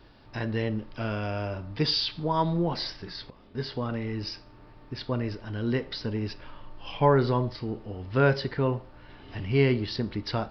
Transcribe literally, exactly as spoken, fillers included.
And then uh, this one, what's this one? This one is this one is an ellipse that is horizontal or vertical, and here you simply type